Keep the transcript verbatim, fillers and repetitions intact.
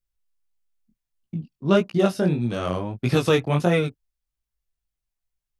Like, yes and no, because, like, once I